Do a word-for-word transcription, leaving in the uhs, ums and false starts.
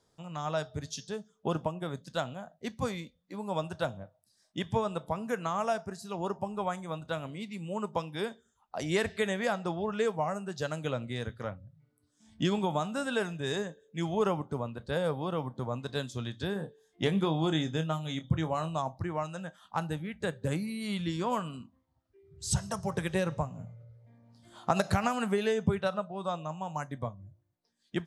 நாலாக பிரிச்சுட்டு ஒரு பங்கை விற்றுட்டாங்க. இப்போ இவங்க வந்துட்டாங்க. இப்போ அந்த பங்கு நாலாக பிரிச்சதில் ஒரு பங்கு வாங்கி வந்துட்டாங்க. மீதி மூணு பங்கு ஏற்கனவே அந்த ஊர்லேயே வாழ்ந்த ஜனங்கள் அங்கேயே இருக்கிறாங்க. இவங்க வந்ததுலேருந்து நீ ஊரை விட்டு வந்துட்ட ஊரை விட்டு வந்துட்டேன்னு சொல்லிட்டு எங்கள் ஊர் இது, நாங்கள் இப்படி வாழ்ந்தோம் அப்படி வாழ்ந்தோன்னு அந்த வீட்டை டெய்லியும் சண்டை போட்டுக்கிட்டே இருப்பாங்க. அந்த கணவன் வெளியே போயிட்டாருன்னா போதும் அந்த அம்மா மாட்டிப்பாங்க.